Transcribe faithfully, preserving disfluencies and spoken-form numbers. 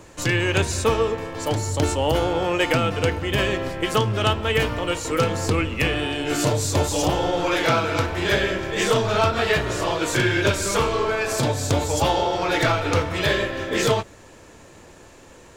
C'est de ce, sans, sans, sans, les gars de la Cuinée, ils ont de la maillette en dessous leurs souliers. Sans, sans, sans, les gars de la Cuinée, ils ont de la maillette en dessus dessous. Sans, sans, sans, les gars de la Cuinée, ils ont